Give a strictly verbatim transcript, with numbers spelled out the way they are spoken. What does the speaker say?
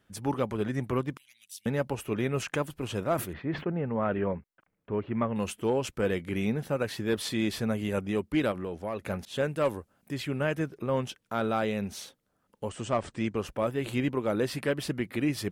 Πιτσμπουργκ αποτελεί την πρώτη προγραμματισμένη αποστολή ενός σκάφους προσεδάφισης τον Ιανουάριο. Το όχημα γνωστό ως Peregrine θα ταξιδέψει σε ένα γιγαντιαίο πύραυλο Vulcan Centaur της United Launch Alliance. Ωστόσο αυτή η προσπάθεια έχει ήδη προκαλέσει κάποιες επικρίσεις